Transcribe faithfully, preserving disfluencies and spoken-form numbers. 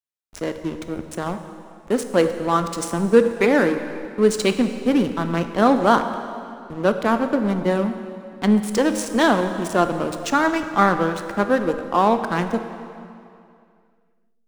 said he to himself. "This place belongs to some good fairy who has taken pity on my ill luck." He looked out of the window, and instead of snow he saw the most charming arbors covered with all kinds of